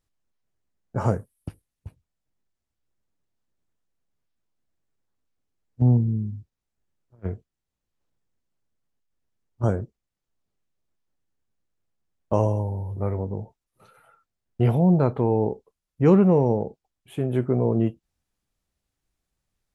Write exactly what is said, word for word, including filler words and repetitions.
はい。うん。はい。はい。ああ、なるほど。日本だと、夜の新宿の日